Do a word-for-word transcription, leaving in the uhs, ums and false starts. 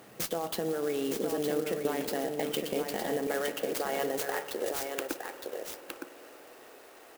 His daughter Marie was a noted writer, educator, and American Zionist activist.